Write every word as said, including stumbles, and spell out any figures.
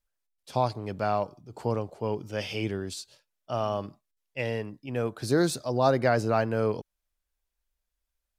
talking about the quote unquote, the haters. Um, and, you know, cause there's a lot of guys that I know